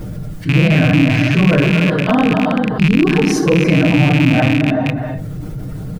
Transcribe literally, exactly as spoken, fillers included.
Yeah, sure. Uh, you have spoken on